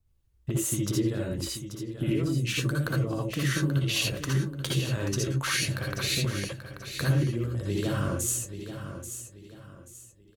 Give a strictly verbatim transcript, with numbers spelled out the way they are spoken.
risiigire erangi riri omu maisho g'akabaho k'eshonga ishatu k'erangi erikusha nka kashenda kandi byona biri ahansi.